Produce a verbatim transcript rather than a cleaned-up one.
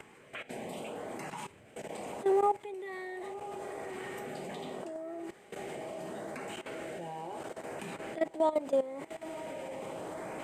I'm open that. That one there.